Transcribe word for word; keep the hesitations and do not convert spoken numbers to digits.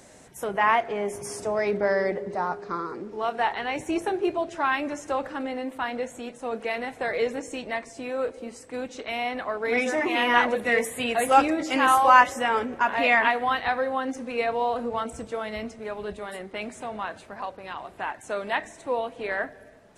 So that is storybird dot com. Love that. And I see some people trying to still come in and find a seat. So again, if there is a seat next to you, if you scooch in or raise, raise your, your hand, hand with their seats. Look huge in help. The splash zone up I, here. I want everyone to be able, who wants to join in, to be able to join in. Thanks so much for helping out with that. So next tool here